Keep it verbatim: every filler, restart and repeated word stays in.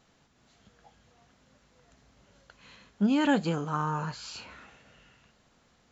не родилась